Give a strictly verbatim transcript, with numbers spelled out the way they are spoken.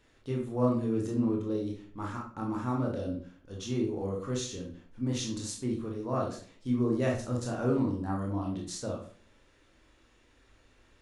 Give one who is inwardly a Mohammedan, a Jew, or a Christian permission to speak what he likes. He will yet utter only narrow-minded stuff.